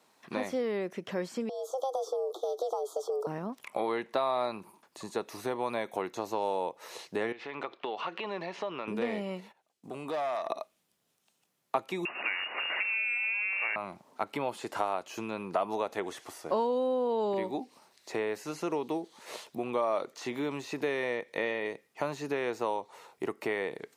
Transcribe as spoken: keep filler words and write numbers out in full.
사실 네. 그 결심이 쓰게 되신 계기가 있으신가요? 어 일단 진짜 두세 번에 걸쳐서 낼 생각도 하기는 했었는데 네. 뭔가 아끼고 아낌없이 다 주는 나무가 되고 싶었어요. 오. 그리고 제 스스로도 뭔가 지금 시대에 현 시대에서 이렇게